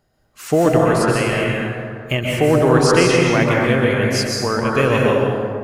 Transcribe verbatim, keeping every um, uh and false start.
Four-door sedan and four-door station wagon variants were available.